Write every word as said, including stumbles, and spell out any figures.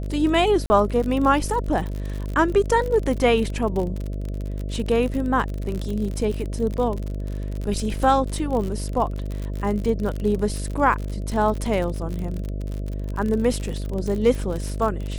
so you may as well give me my supper, and be done with the day's trouble." She gave him that, thinking he'd take it to the bog, but he fell to on the spot, and did not leave a scrap to tell tales on him. And the mistress was a little astonished,